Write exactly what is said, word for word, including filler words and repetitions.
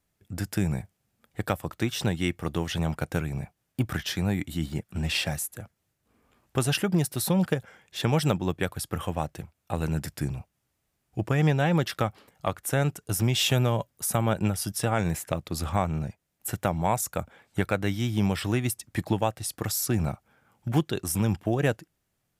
дитини, яка фактично є й продовженням Катерини і причиною її нещастя. Позашлюбні стосунки ще можна було б якось приховати, але не дитину. У поемі «Наймичка» акцент зміщено саме на соціальний статус Ганни. Це та маска, яка дає їй можливість піклуватись про сина, бути з ним поряд